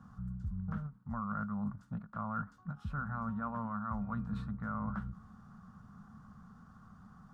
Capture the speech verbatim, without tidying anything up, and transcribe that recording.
Uh, more red will make it duller. Not sure how yellow or how white this should go.